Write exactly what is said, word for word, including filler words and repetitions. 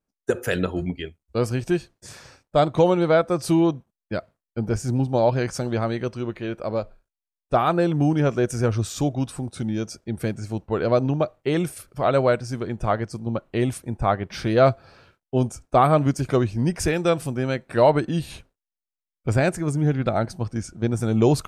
der Pfeil nach oben gehen. Das ist richtig. Dann kommen wir weiter zu, ja, und das ist, muss man auch ehrlich sagen, wir haben eh gerade drüber geredet, aber Darnell Mooney hat letztes Jahr schon so gut funktioniert im Fantasy Football. Er war Nummer elf für alle Wide Receiver in Targets und Nummer elf in Target Share. Und daran wird sich, glaube ich, nichts ändern. Von dem her glaube ich, das Einzige, was mir halt wieder Angst macht, ist, wenn er seine Low,